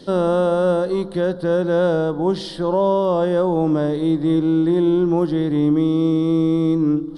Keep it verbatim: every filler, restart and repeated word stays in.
الملائكة لا بشرى يومئذ للمجرمين